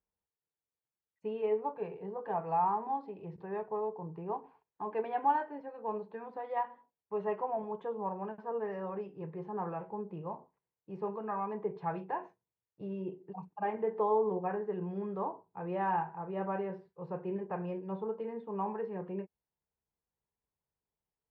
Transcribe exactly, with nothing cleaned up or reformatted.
Sí, es lo que, es lo que hablábamos y estoy de acuerdo contigo. Aunque me llamó la atención que cuando estuvimos allá, pues hay como muchos mormones alrededor y, y empiezan a hablar contigo. Y son con- normalmente chavitas y las traen de todos lugares del mundo. Había, había varias, o sea, tienen también, no solo tienen su nombre, sino tienen